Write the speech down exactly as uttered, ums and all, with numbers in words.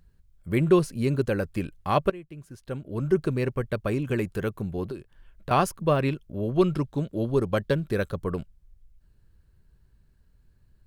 Windows இயங்குதளத்தில் operating system ஒன்றுக்கு மேற்பட்ட பைல்களைத் திறக்கும்போது டாஸ்க்பாரில் ஒவ்வொன்றுக்கும் ஒவ்வொரு பட்டன் திறக்கப்படும்.